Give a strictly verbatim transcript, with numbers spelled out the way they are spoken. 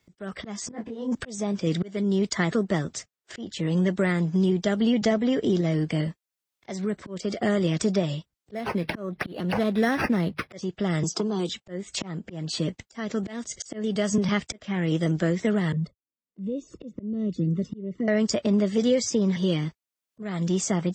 Brock Lesnar being presented with a new title belt, featuring the brand new W W E logo. As reported earlier today, Lesnar told T M Z last night that he plans to merge both championship title belts so he doesn't have to carry them both around. This is the merging that he's referring to in the video seen here. Randy Savage